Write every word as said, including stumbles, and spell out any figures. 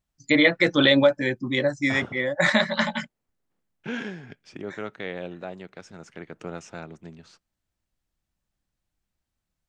Querías que tu lengua te detuviera así de que... Sí, yo creo que el daño que hacen las caricaturas a los niños.